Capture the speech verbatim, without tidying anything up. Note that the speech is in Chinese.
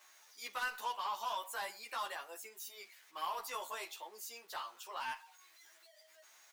一般脱毛后，在一到两个星期，毛就会重新长出来。